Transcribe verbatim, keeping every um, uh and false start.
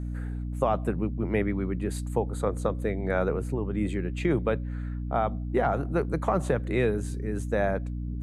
thought that we, maybe we would just focus on something uh, that was a little bit easier to chew. But uh, yeah, the, the concept is, is that